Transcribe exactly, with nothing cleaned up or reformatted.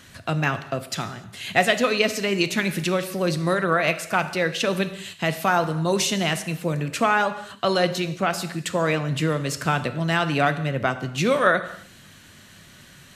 amount of time. As I told you yesterday, the attorney for George Floyd's murderer, ex-cop Derek Chauvin, had filed a motion asking for a new trial, alleging prosecutorial and juror misconduct. Well, now the argument about the juror